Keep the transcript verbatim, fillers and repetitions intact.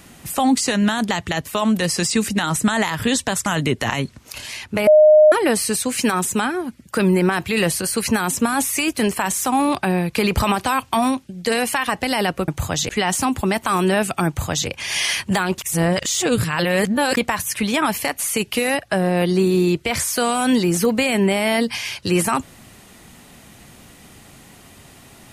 fonctionnement de la plateforme de sociofinancement, la ruche, parce que dans le détail. Ben le sociofinancement, communément appelé le sociofinancement, c'est une façon euh, que les promoteurs ont de faire appel à la population pour mettre en œuvre un projet. Dans le cas rural, ce qui est particulier, en fait, c'est que euh, les personnes, les O B N L, les entreprises